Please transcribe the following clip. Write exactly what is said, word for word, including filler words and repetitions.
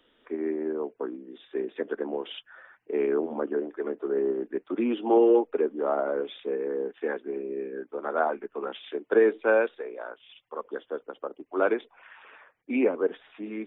que pois eh, sempre temos eh, un maior incremento de, de turismo previo ás eh, ceas de, do Nadal de todas as empresas e as propias festas particulares, e a ver si